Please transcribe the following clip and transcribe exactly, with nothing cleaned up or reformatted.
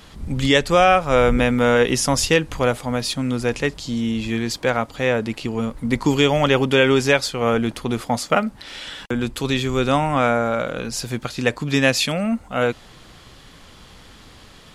obligatoire, euh, même euh, essentiel pour la formation de nos athlètes qui, je l'espère, après euh, découvriront, découvriront les routes de la Lozère sur euh, le Tour de France Femmes. Le Tour des Gévaudan, euh, ça fait partie de la Coupe des Nations. Euh,